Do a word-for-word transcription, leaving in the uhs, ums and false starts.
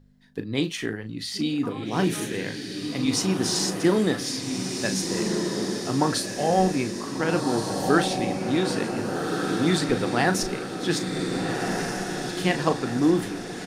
the nature, and you see the life there, and you see the stillness that's there amongst all the incredible diversity of music and the music of the landscape. It's just, you can't help but move you.